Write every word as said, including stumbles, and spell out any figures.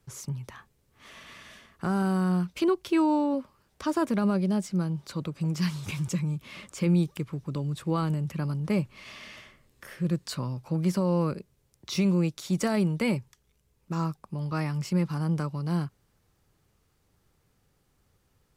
였습니다. 아, 피노키오 타사 드라마긴 하지만 저도 굉장히 굉장히 재미있게 보고 너무 좋아하는 드라마인데, 그렇죠. 거기서 주인공이 기자인데 막 뭔가 양심에 반한다거나